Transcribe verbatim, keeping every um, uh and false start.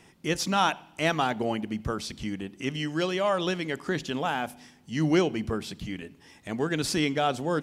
It's not, am I going to be persecuted? If you really are living a Christian life, you will be persecuted. And we're going to see in God's word